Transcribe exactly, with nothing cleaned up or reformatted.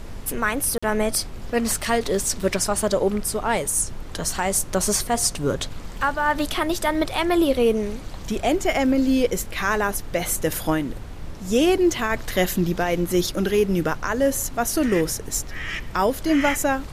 Was meinst du damit? Wenn es kalt ist, wird das Wasser da oben zu Eis. Das heißt, dass es fest wird. Aber wie kann ich dann mit Emily reden? Die Ente Emily ist Carlas beste Freundin. Jeden Tag treffen die beiden sich und reden über alles, was so los ist. Auf dem Wasser